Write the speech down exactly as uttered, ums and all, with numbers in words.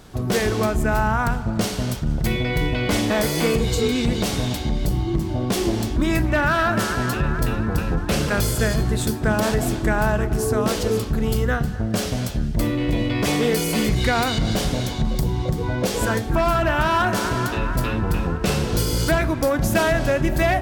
Ver o azar é quente, me dá. Tá certo em chutar esse cara que só te azucrina. Esse cara sai fora. Pega o bonde, sai andando e vê.